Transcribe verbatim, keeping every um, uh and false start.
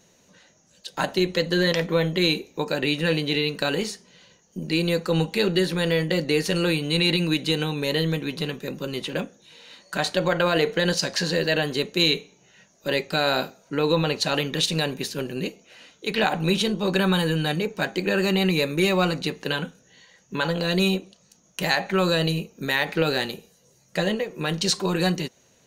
అతి పెద్దదైనటువంటి ఒక regional engineering college. దీని యొక్క ముఖ్య ఉద్దేశం ఏంటంటే దేశంలో ఇంజనీరింగ్ విద్యను, మేనేజ్మెంట్ విద్యను పెంపొందించడం. కష్టపడ్డ వాళ్ళు ఎప్పుడైనా సక్సెస్ అవుతారని చెప్పి వారి యొక్క లోగో మనకి చాలా ఇంట్రెస్టింగ్గా అనిపిస్తుంటుంది. ఇక్కడ అడ్మిషన్ ప్రోగ్రామ్ అనేది ఉందండి. పర్టికులర్గా నేను ఎంబీఏ వాళ్ళకి చెప్తున్నాను. మనం కానీ క్యాట్లో కానీ మ్యాట్లో కానీ కదండి మంచి స్కోర్ కానీ